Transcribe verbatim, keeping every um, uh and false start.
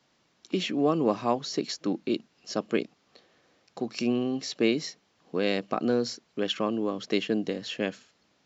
each one will house six to eight separate cooking spaces where partners restaurants will station their chefs